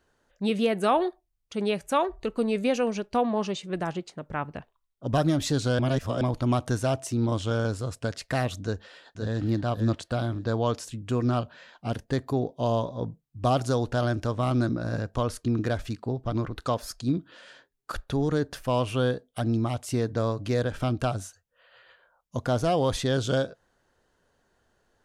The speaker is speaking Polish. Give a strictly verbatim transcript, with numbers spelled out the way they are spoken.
Nie wiedzą, czy nie chcą, tylko nie wierzą, że to może się wydarzyć naprawdę. Obawiam się, że martwą automatyzacji może zostać każdy. Niedawno czytałem w The Wall Street Journal artykuł o bardzo utalentowanym polskim grafiku, panu Rutkowskim, który tworzy animacje do gier fantasy. Okazało się, że